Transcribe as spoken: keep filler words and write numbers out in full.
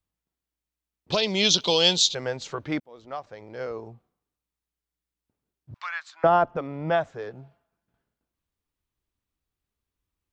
Playing musical instruments for people is nothing new. But it's not the method